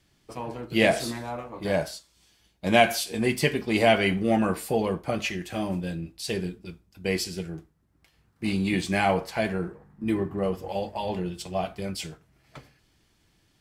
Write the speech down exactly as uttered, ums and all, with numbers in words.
That's all the yes. picks are made out of? Okay. Yes. And that's and they typically have a warmer, fuller, punchier tone than, say, the, the, the basses that are being used now with tighter, newer growth alder that's a lot denser.